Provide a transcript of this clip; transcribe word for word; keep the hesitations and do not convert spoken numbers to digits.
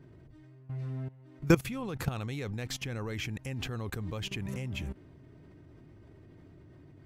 The fuel economy of next-generation internal combustion engine